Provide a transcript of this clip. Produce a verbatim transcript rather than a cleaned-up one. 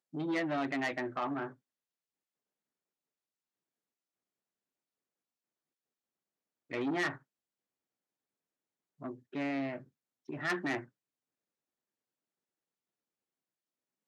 Dĩ nhiên rồi, càng ngày càng khó mà. Để ý nha. Ok, chị Hát này.